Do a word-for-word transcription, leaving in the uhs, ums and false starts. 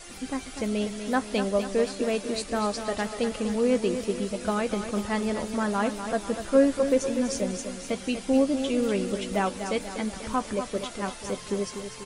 Back to me, nothing will persuade Eustace that I think him worthy to be the guide and companion of my life, but the proof of his innocence, set before the jury which doubts it, and the public which doubts it to this